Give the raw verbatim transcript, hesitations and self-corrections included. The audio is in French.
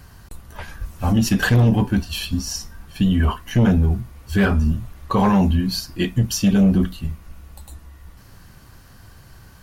Parmi ses très nombreux petits-fils figurent Cumano, Verdi, Corlandus et Upsilon d'Ocquier.